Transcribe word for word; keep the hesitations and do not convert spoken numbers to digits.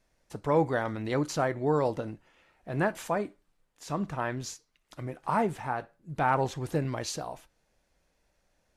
the program and the outside world. And, and that fight sometimes, I mean, I've had battles within myself.